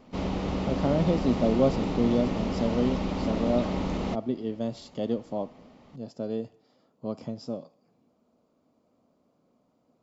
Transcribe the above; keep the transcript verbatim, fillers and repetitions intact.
her current haze is the worst in two years and several several public events scheduled for yesterday were cancelled